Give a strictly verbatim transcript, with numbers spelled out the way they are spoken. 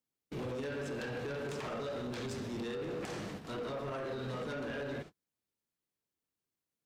ونيابة عن كافة أعضاء المجلس الإداري أن أفرغ إلى النظام العالي